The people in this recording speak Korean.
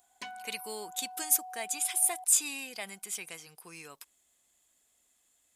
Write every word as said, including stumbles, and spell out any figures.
그리고 깊은 속까지 샅샅이라는 뜻을 가진 고유어